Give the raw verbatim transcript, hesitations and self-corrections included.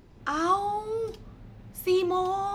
เอาสี่โมง